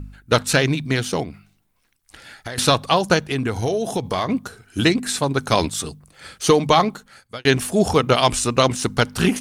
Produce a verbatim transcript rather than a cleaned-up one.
dat zij niet meer zong. Hij zat altijd in de hoge bank, links van de kansel. Zo'n bank waarin vroeger de Amsterdamse patri-